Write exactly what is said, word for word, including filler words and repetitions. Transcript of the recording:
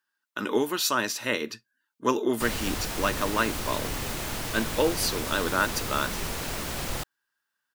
An oversized head will overheat like a light bulb, and also, I would add to that,